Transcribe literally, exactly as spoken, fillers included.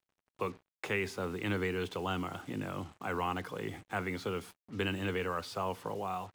case of the innovator's dilemma, you know, ironically, having sort of been an innovator ourselves for a while.